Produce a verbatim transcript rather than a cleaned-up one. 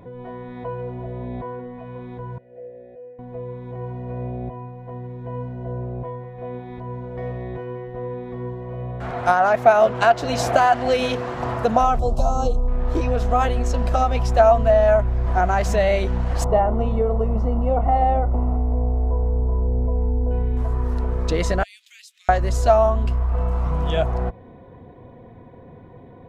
And I found actually Stan Lee, the Marvel guy, he was writing some comics down there, and I say, Stan Lee, you're losing your hair. Jason, are you impressed by this song? Yeah.